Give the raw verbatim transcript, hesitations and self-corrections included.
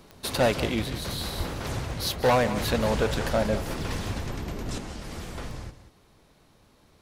take, it uses splines in order to kind of